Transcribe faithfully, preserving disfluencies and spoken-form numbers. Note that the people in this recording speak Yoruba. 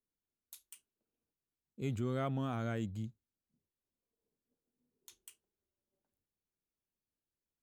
Ejò rá mọ́ ara igi.